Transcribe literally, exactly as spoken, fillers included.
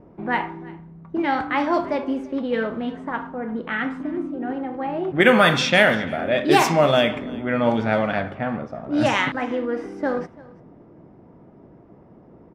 But, you know, I hope that this video makes up for the absence, you know, in a way. We don't mind sharing about it. Yeah. It's more like we don't always want to have cameras on us. Yeah, like it was so